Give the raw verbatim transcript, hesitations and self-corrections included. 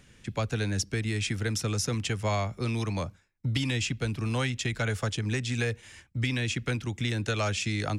și poate le ne sperie și vrem să lăsăm ceva în urmă. Bine și pentru noi, cei care facem legile, bine și pentru clientela și